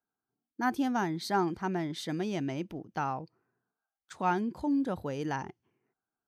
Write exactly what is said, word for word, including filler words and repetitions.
那天晚上他们什么也没捕到，船空着回来。